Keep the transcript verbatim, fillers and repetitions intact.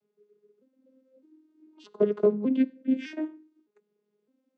Сколько будет пищи?